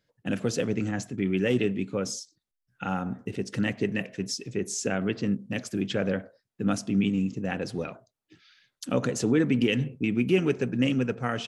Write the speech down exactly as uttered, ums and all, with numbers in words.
And of course, everything has to be related because um, if it's connected, if it's, if it's uh, written next to each other, there must be meaning to that as well. Okay, so where to begin? We begin with the name of the parsha,